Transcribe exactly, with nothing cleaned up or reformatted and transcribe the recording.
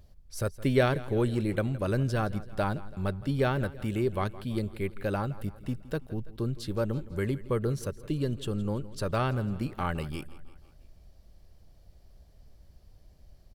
சத்தியார் கோயிலிடம் வலஞ்சாதித்தான் மத்தியா னத்திலே வாக்கியங் கேட்கலாந் தித்தித்த கூத்துஞ் சிவனும் வெளிப்படுஞ் சத்தியஞ் சொன்னோஞ் சதாநந்தி ஆணையே.